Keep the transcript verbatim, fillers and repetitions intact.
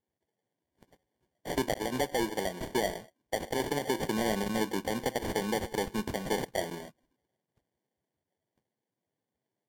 Si parlem del País Valencià, expressen aproximadament el vuitanta per cent dels tres mitjans d'Espanya.